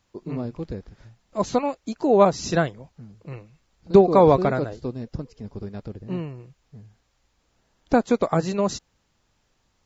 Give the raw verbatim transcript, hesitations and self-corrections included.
うまいことやってた、うん、その以降は知らんよ、うんうん、どうかはわからない。ちょっとねトンチキなことになっとるでね、うんうん、ただちょっと味の